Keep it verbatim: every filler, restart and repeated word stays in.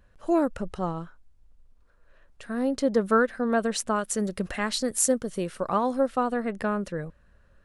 Poor Papa. Trying to divert her mother's thoughts into compassionate sympathy for all her father had gone through,